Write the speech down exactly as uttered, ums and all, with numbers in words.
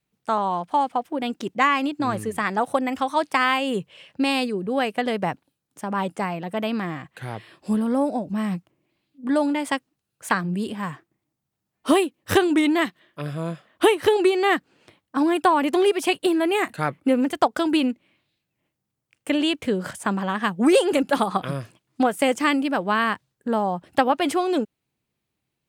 ต่อพ่อพอพูดอังกฤษได้นิดหน่อยสื่อสารแล้วคนนั้นเขาเข้าใจแม่อยู่ด้วยก็เลยแบบสบายใจแล้วก็ได้มาครับโหเราโล่งอกมากลงได้สักสามวิค่ะเฮ้ยเครื่องบินน่ะอ่าฮะเฮ้ยเครื่องบินน่ะเอาไงต่อดิต้องรีบไปเช็คอินแล้วเนี่ยเดี๋ยวมันจะตกเครื่องบินก็รีบถือสัมภาระค่ะวิ่งกันต่อหมดเซสชั่นที่แบบว่ารอแต่ว่าเป็นช่วงหนึ่ง